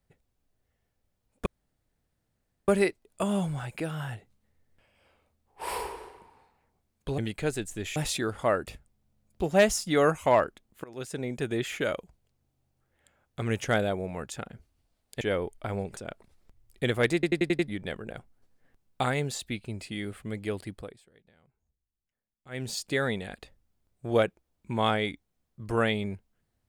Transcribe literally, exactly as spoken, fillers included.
But, but it, oh my God. And because it's this, bless your heart. Bless your heart for listening to this show. I'm going to try that one more time. Show, I won't stop. And if I did, you'd never know. I am speaking to you from a guilty place right now. I'm staring at what my brain